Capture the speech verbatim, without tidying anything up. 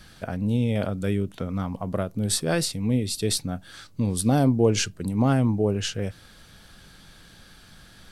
Они отдают нам обратную связь, и мы, естественно, ну, знаем больше, понимаем больше.